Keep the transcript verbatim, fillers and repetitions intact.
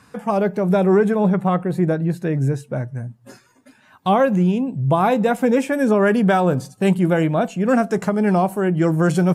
product of that original hypocrisy that used to exist back then. Our deen, by definition, is already balanced. Thank you very much. You don't have to come in and offer it your version of